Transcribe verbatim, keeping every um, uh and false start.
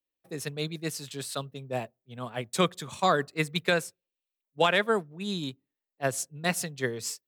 this, and maybe this is just something that, you know, I took to heart, is because whatever we as messengers